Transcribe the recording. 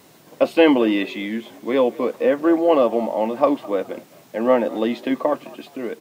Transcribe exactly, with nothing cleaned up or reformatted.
Assembly issues, we'll put every one of them on a host weapon and run at least two cartridges through it.